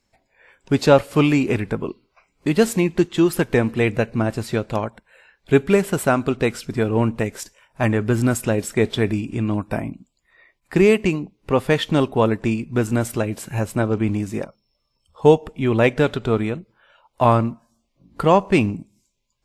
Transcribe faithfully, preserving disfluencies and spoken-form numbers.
which are fully editable. You just need to choose a template that matches your thought, replace the sample text with your own text, and your business slides get ready in no time. Creating professional quality business slides has never been easier. Hope you liked our tutorial on cropping